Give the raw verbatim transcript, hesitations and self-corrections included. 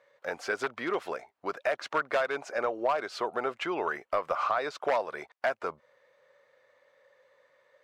and says it beautifully, with expert guidance and a wide assortment of jewelry of the highest quality at the